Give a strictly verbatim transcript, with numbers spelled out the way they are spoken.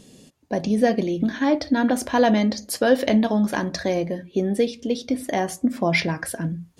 Bei dieser Gelegenheit nahm das Parlament zwölf Änderungsanträge hinsichtlich des ersten Vorschlags an.